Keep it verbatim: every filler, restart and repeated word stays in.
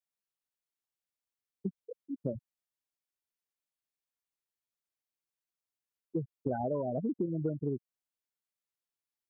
Pues, pues claro, ahora sí tiene un buen producto.